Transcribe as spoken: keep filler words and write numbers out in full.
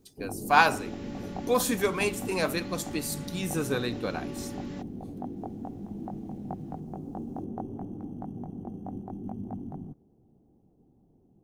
fazem possivelmente tem a ver com as pesquisas eleitorais.